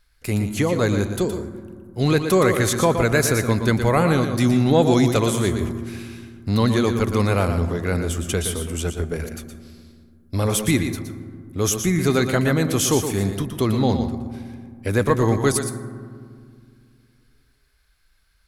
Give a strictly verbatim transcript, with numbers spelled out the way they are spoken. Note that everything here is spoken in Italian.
che inchioda il lettore. Un lettore che scopre d'essere contemporaneo di un nuovo Italo Svevo. Non glielo perdoneranno quel grande successo a Giuseppe Berto. Ma lo spirito, lo spirito del cambiamento soffia in tutto il mondo. Ed è proprio con questo...